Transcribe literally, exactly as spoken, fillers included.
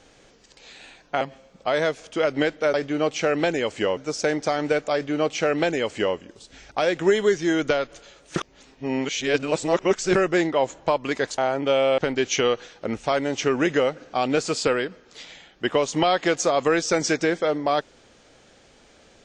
Uh, I have to admit that I do not share many of your views, at the same time that I do not share many of your views. I agree with you that curbing of public expenditure and financial rigour are necessary because markets are very sensitive and markets